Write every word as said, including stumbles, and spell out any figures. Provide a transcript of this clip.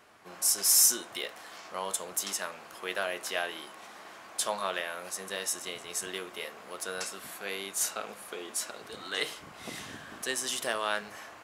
是四点，然后从机场回到来家里，冲好凉，现在时间已经是六点，我真的是非常非常的累。这次去台湾